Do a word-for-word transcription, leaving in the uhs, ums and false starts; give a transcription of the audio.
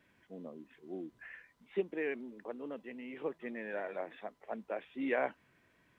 uno dice, uy. Siempre cuando uno tiene hijos tiene la, la fantasía